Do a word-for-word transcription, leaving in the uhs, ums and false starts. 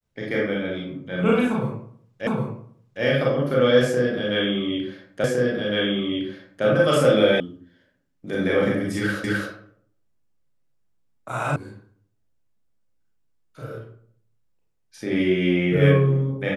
Es que en el, No, no es en, Japón. Japón. es en Japón, pero es en, en el, es en, en el, ¿dónde pasa lo del, del debate principio? Ah, a ver. Sí, en, Pero